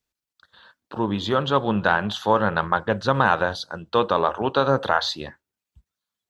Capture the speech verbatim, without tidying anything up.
Provisions abundants foren emmagatzemades en tota la ruta de Tràcia.